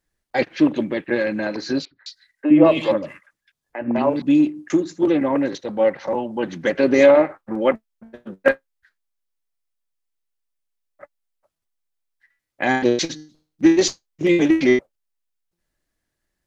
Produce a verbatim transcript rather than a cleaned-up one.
actual competitor analysis to your product. And now be truthful and honest about how much better they are and what. And this is very clear.